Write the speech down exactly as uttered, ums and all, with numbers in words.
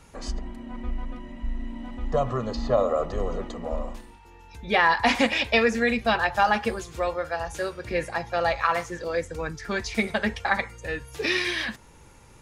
Dump her in the cellar. I'll deal with her tomorrow. Yeah, it was really fun. I felt like it was role reversal because I feel like Alice is always the one torturing other characters.